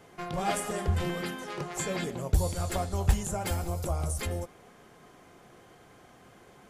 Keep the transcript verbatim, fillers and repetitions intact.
Pass them good. Say we no come here for no visa and no passport.